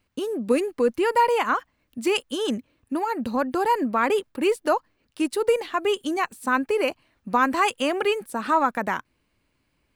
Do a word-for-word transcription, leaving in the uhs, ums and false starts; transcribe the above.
ᱤᱧ ᱵᱟᱹᱧ ᱯᱟᱹᱛᱭᱟᱹᱣ ᱫᱟᱲᱮᱭᱟᱜᱼᱟ ᱡᱮ ᱤᱧ ᱱᱚᱶᱟ ᱰᱷᱚᱨᱰᱷᱚᱨᱟᱱ ᱵᱟᱹᱲᱤᱡ ᱯᱷᱨᱤᱡᱽ ᱫᱚ ᱠᱤᱪᱷᱩ ᱫᱤᱱ ᱦᱟᱹᱵᱤᱡ ᱤᱧᱟᱹᱜ ᱥᱟᱱᱛᱤ ᱨᱮ ᱵᱟᱫᱷᱟᱭ ᱮᱢ ᱨᱤᱧ ᱥᱟᱦᱟᱣ ᱟᱠᱟᱫᱟ ᱾